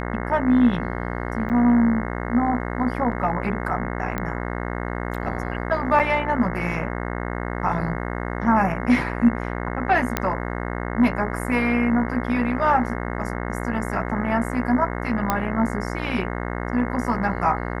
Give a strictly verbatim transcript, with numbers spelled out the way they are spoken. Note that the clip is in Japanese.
かに自分の評価を得るかみたいな、そういった奪い合いなので、あの、はい。やっぱりちょっと、ね、学生の時よりは、ストレスが溜めやすいかなっていうのもありますし、それこそなんか、